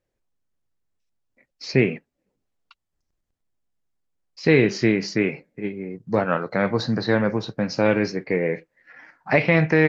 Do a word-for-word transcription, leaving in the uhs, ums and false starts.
Sí, sí, sí, sí. Y bueno, lo que me puso a empezar, me puso a pensar es de que hay gente